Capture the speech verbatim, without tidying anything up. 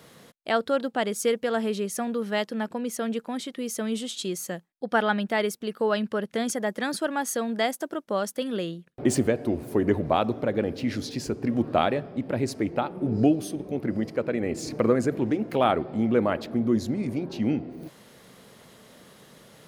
É autor do parecer pela rejeição do veto na Comissão de Constituição e Justiça. O parlamentar explicou a importância da transformação desta proposta em lei. Esse veto foi derrubado para garantir justiça tributária e para respeitar o bolso do contribuinte catarinense. Para dar um exemplo bem claro e emblemático, em dois mil e vinte e um,